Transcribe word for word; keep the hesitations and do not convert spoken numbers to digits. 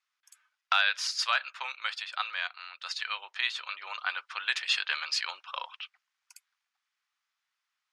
Als zweiten Punkt möchte ich anmerken, dass die Europäische Union eine politische Dimension braucht.